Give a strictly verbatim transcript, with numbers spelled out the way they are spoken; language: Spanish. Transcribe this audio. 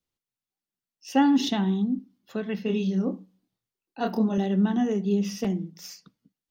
Sunshine fue referido a como la hermana de diez Cents.